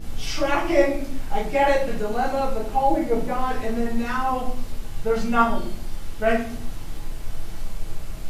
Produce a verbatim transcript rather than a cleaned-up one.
tracking, I get it, the dilemma, the calling of God, and then now there's nothing, right?